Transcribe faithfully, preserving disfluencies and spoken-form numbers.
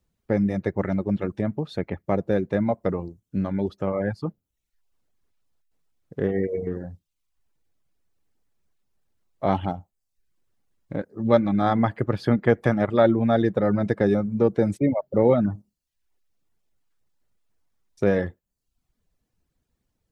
pendiente corriendo contra el tiempo. Sé que es parte del tema, pero no me gustaba eso. Eh, ajá. Eh, bueno, nada más que presión que tener la luna literalmente cayéndote encima, pero bueno, sí.